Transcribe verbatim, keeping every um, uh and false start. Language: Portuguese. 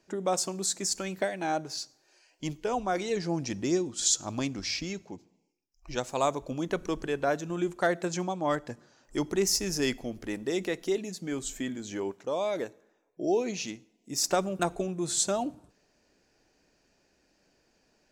turbação dos que estão encarnados. Então, Maria João de Deus, a mãe do Chico, já falava com muita propriedade no livro Cartas de uma Morta. Eu precisei compreender que aqueles meus filhos de outrora, hoje, estavam na condução